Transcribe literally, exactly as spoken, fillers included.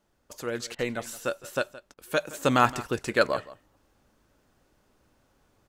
threads kind of th th fit thematically together.